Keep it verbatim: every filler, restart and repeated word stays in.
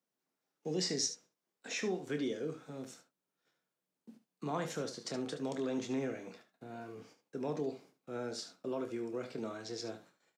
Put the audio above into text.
Well, this is a short video of my first attempt at model engineering. Um, the model, as a lot of you will recognise, is a